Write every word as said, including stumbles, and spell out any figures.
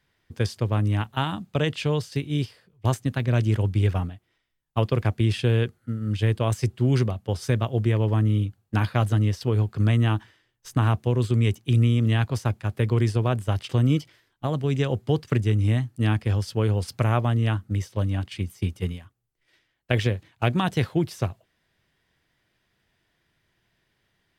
testovania a prečo si ich vlastne tak radi robievame. Autorka píše, že je to asi túžba po seba objavovaní, nachádzanie svojho kmeňa, snaha porozumieť iným, nejako sa kategorizovať, začleniť, alebo ide o potvrdenie nejakého svojho správania, myslenia či cítenia. Takže ak máte chuť sa